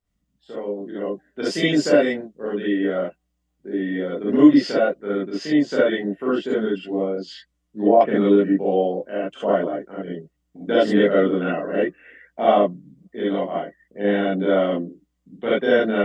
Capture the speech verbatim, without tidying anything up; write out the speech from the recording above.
So, you know, the scene setting or the uh, the uh, the movie set, the, the scene setting first image was you walk into Libby Bowl at twilight. I mean, doesn't get better than that, right? Um, in Ojai. And, um, but then, uh,